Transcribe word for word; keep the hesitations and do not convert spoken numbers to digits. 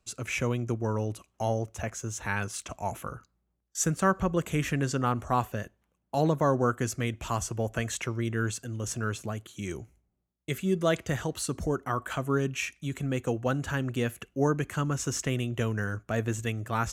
of showing the world all Texas has to offer. Since our publication is a nonprofit, all of our work is made possible thanks to readers and listeners like you. If you'd like to help support our coverage, you can make a one-time gift or become a sustaining donor by visiting glass